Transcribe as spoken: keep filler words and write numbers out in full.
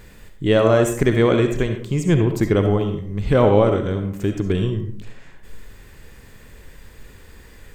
E ela escreveu a letra em quinze minutos e gravou em meia hora, né? Um feito bem...